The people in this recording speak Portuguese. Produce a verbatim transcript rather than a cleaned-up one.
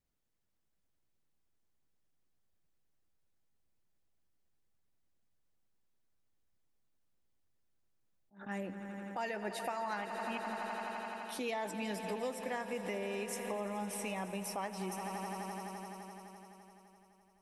Ai, olha, eu vou te falar que, que as minhas duas gravidez foram assim abençoadíssimas.